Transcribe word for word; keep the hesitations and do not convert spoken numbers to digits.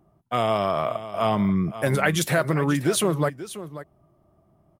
Uh, um, and I just happened to read this one. Like this one's like.